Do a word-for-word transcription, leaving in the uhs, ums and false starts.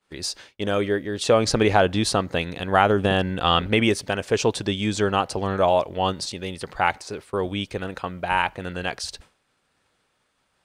You know, you're, you're showing somebody how to do something, and rather than um, maybe it's beneficial to the user not to learn it all at once, you know, they need to practice it for a week and then come back, and then the next